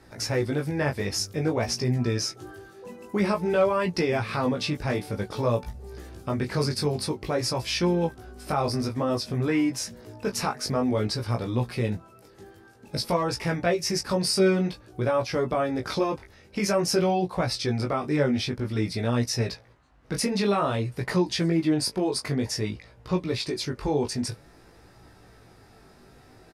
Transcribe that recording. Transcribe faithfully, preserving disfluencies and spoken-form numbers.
Haven of Nevis in the West Indies. We have no idea how much he paid for the club, and because it all took place offshore, thousands of miles from Leeds, the taxman won't have had a look in. As far as Ken Bates is concerned, with Altro buying the club, he's answered all questions about the ownership of Leeds United. But in July, the Culture, Media and Sports Committee published its report into